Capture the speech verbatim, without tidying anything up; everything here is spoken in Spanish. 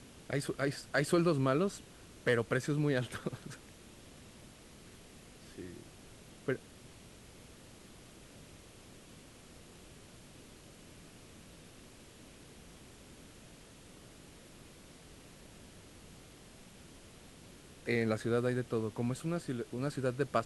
Hay, hay, hay sueldos malos, pero precios muy altos. Sí. Pero, en la ciudad hay de todo. Como es una, ciu- una ciudad de paso,